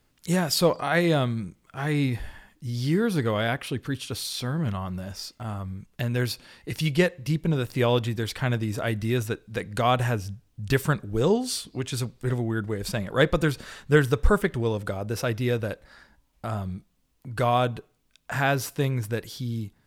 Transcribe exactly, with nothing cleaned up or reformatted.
Yeah. So I, um, I, years ago, I actually preached a sermon on this. Um, and there's, if you get deep into the theology, there's kind of these ideas that, that God has different wills, which is a bit of a weird way of saying it, right? But there's, there's the perfect will of God, this idea that, um, God has things that he